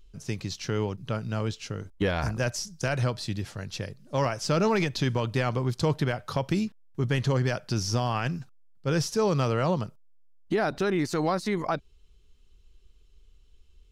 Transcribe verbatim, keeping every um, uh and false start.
think is true or don't know is true. Yeah. And that's that helps you differentiate. All right. So I don't want to get too bogged down, but we've talked about copy. We've been talking about design, but there's still another element. Yeah, totally. So once you've